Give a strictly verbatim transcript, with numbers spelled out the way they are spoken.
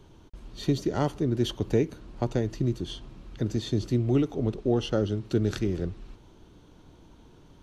Sinds die avond in de discotheek had hij een tinnitus en het is sindsdien moeilijk om het oorsuizen te negeren.